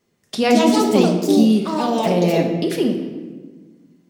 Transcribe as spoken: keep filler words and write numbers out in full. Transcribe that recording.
Que a gente tem que, eh, enfim